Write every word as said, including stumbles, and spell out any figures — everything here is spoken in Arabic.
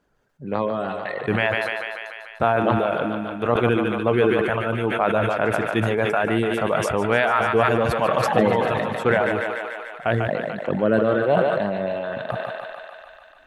اللي هو سمعت بتاع ال- ال- الراجل الابيض اللي كان غني، وبعدها مش عارف الدنيا جت عليه فبقى سواق عند واحد اسمر اصلا وهو كان ايوه عنصري عليه. ايوه. أيوة. طب ولا ده ولا ده آه